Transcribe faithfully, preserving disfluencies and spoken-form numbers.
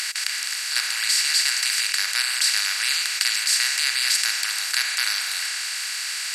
La policia científica va anunciar a l'abril que l'incendi havia estat provocat per algú.